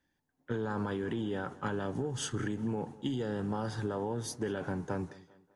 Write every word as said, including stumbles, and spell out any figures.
La mayoría alabó su ritmo y además la voz de la cantante.